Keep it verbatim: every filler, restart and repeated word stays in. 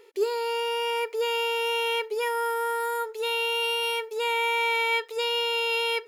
Bien, bien, bien, bien, bien, bien,